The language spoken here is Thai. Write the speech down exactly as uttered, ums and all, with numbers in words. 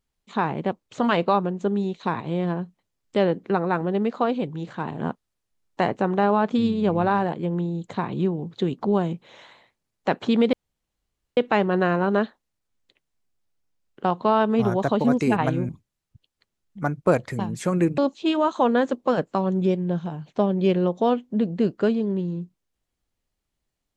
ขายแบบสมัยก่อนมันจะมีขายนะคะแต่หลังๆมันไม่ค่อยเห็นมีขายแล้วแต่จำได้ว่าที่อืเยาวราชอะมยังมีขายอยู่จุ๋ยกล้วยแต่พี่ไม่ได้ได้ไปมานานแล้วนะเราก็ไม่อ๋อแต่รู้ว่าเขายังปกติมันขายอยู่มันเปิดถึงค่ะช่วงดึกเออพี่ว่าเขาน่าจะเปิดตอนเย็นนะคะตอนเย็นแล้วก็ดึกๆก็ยังมี